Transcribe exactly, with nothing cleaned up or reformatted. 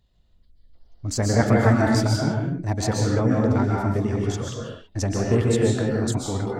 Want ze zijn de weg van de heiland geslagen en hebben zich geloond door de balie van Biliam gestort en zijn door het tegenspreken als van koren